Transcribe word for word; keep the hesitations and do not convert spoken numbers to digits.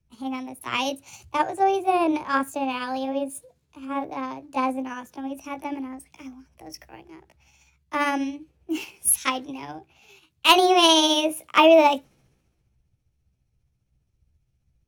hang on the sides. That was always in Austin. Allie always had, uh, Des and Austin always had them, and I was like, I want those growing up. Um, side note. Anyways, I really like